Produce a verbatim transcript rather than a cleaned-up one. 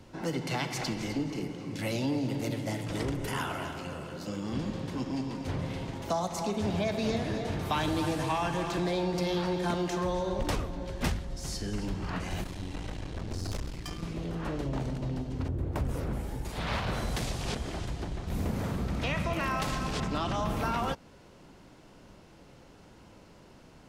But it taxed you, didn't it? Drained a bit of that willpower of yours, hmm? Thoughts getting heavier? Finding it harder to maintain control? Soon that is. Careful now, it's not all flowers.